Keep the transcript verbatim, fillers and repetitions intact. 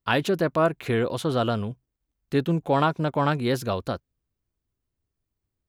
आयच्या तेंपार खेळ असो जाला न्हूं, तेतूंत कोणाक ना कोणाक येस गावताच.